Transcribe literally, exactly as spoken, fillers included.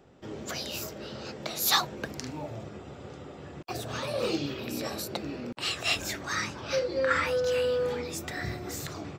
Freeze the soap. That's why I exist. And that's why I can't freeze the soap.